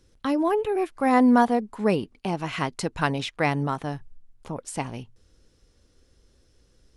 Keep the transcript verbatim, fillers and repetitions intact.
"I wonder if Grandmother Great ever had to punish Grandmother," thought Sally.